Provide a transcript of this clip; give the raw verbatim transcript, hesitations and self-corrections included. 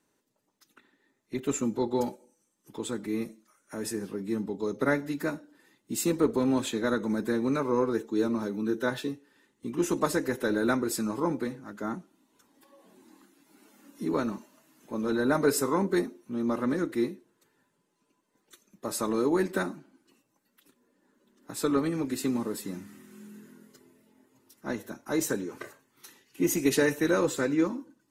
Esto es un poco cosa que a veces requiere un poco de práctica y siempre podemos llegar a cometer algún error, descuidarnos de algún detalle. Incluso pasa que hasta el alambre se nos rompe acá. Y bueno, cuando el alambre se rompe, no hay más remedio que pasarlo de vuelta, hacer lo mismo que hicimos recién. Ahí está, ahí salió. Quiere decir que ya de este lado salió